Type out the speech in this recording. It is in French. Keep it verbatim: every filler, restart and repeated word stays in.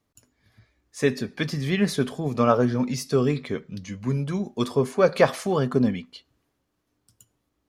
Cette petite ville se trouve dans la région historique du Boundou, autrefois carrefour économique.